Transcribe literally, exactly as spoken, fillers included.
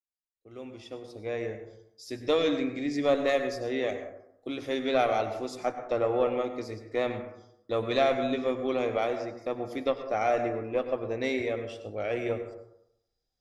كلهم بيشربوا سجاير. بس الدوري الانجليزي بقى اللعب سريع، كل فريق بيلعب على الفوز حتى لو هو المركز الكام. لو بيلعب الليفربول هيبقى عايز يكسبه، في ضغط عالي واللياقة بدنية مش طبيعية.